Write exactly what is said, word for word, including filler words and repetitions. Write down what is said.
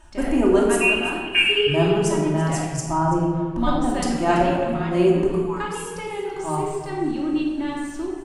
With the elixir, members of the Master's body put them together and laid the corpse.